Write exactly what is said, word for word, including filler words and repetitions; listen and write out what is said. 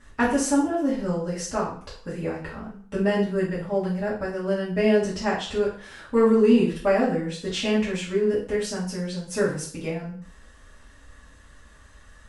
At the summit of the hill they stopped with the icon. The men who had been holding it up by the linen bands attached to it were relieved by others. The chanters relit their censers and service began.